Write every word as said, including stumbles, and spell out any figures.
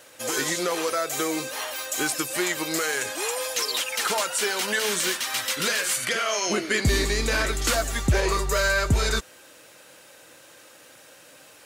And you know what I do? It's the Fever Man. Cartel music, let's go. Whipping in and out of traffic, wanna ride with us.